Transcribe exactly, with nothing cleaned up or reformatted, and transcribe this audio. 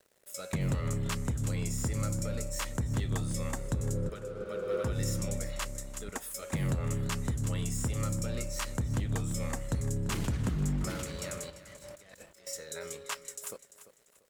fucking wrong. When you see my bullets, you go zoom. But but but bullets moving, do the fucking wrong. When you see my bullets, you go zoom. Mami, yummy, salami, fuck, fuck.